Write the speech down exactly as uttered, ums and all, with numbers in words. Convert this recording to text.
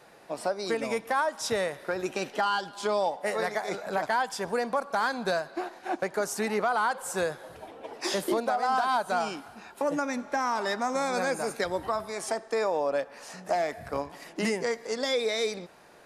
O Savino. Quelli che calce. Quelli che calcio. Eh, la, che... la calce è pure importante per costruire i palazzi. È fondamentata. Palazzi. Fondamentale, ma noi adesso stiamo qua sette ore. Ecco. Il, lei è il